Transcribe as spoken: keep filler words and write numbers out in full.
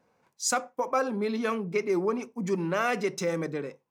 sappo ɓal million geɗe woni ujunnaaje temedere